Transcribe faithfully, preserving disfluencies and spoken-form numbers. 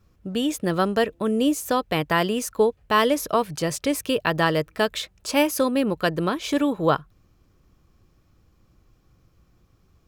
बीस नवंबर उन्नीस सौ पैंतालीस को पैलेस ऑफ जस्टिस के अदालत कक्ष छह सौ में मुकदमा शुरू हुआ।